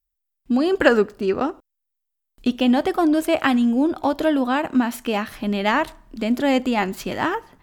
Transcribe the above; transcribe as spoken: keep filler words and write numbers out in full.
muy improductivo y que no te conduce a ningún otro lugar más que a generar dentro de ti ansiedad